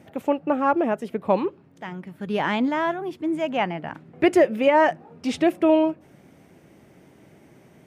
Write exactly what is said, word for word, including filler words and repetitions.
gefunden haben. Herzlich willkommen. Danke für die Einladung. Ich bin sehr gerne da. Bitte, wer die Stiftung